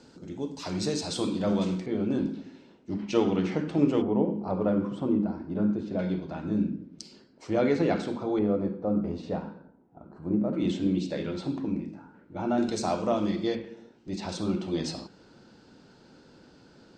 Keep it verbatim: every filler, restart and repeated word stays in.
그리고 다윗의 자손이라고 하는 표현은 육적으로 혈통적으로 아브라함 후손이다 이런 뜻이라기보다는 구약에서 약속하고 예언했던 메시아 그분이 바로 예수님이시다 이런 선포입니다. 하나님께서 아브라함에게 네 자손을 통해서